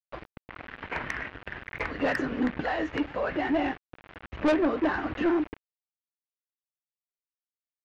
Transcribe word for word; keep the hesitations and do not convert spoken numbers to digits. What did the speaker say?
We got some new plastic for down there. Spreading old Donald Trump.